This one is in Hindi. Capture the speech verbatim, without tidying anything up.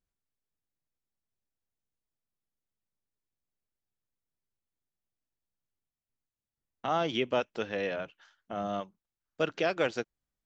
हाँ, ये बात तो है यार। आ, पर क्या कर सकते।